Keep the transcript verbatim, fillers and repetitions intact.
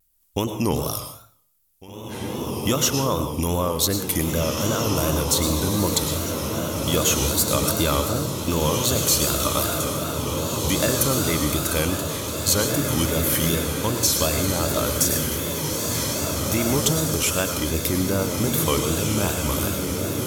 und Noah. Joshua und Noah sind Kinder einer alleinerziehenden Mutter. Joshua ist acht Jahre, Noah sechs Jahre alt. Die Eltern leben getrennt, seit die Brüder vier und zwei Jahre alt sind. Die Mutter beschreibt ihre Kinder mit folgenden Merkmalen.